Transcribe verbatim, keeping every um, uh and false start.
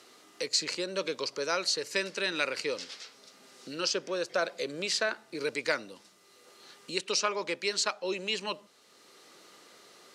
exigiendo que Cospedal se centre en la región. No se puede estar en misa y repicando. Y esto es algo que piensa hoy mismo